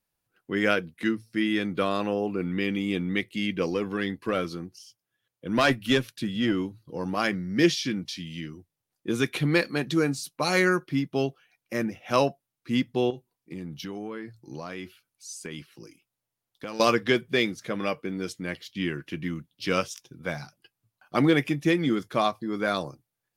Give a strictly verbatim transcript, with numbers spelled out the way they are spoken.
We got Goofy and Donald and Minnie and Mickey delivering presents. And my gift to you, or my mission to you, is a commitment to inspire people and help people enjoy life safely. Got a lot of good things coming up in this next year to do just that. I'm going to continue with Coffee with Alan.